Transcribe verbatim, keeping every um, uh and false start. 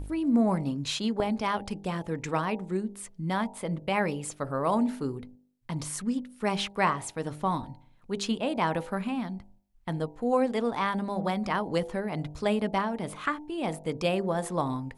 Every morning she went out to gather dried roots, nuts, and berries for her own food, and sweet fresh grass for the fawn, which he ate out of her hand. And the poor little animal went out with her and played about as happy as the day was long.